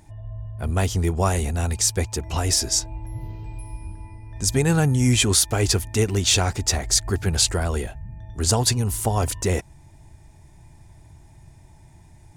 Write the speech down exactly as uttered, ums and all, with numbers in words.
and making their way in unexpected places. There's been an unusual spate of deadly shark attacks gripping Australia, resulting in five deaths.